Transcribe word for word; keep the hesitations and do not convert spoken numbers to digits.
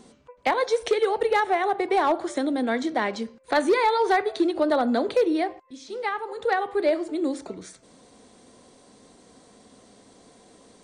Ela diz que ele obrigava ela a beber álcool sendo menor de idade, fazia ela usar biquíni quando ela não queria e xingava muito ela por erros minúsculos.